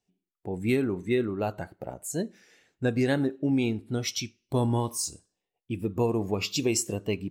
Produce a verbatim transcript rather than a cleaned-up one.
Po wielu, wielu latach pracy nabieramy umiejętności pomocy i wyboru właściwej strategii